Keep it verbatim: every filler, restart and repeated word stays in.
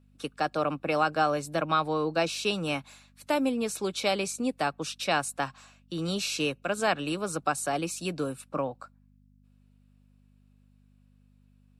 к которым прилагалось дармовое угощение, в Тамельне случались не так уж часто, и нищие прозорливо запасались едой впрок.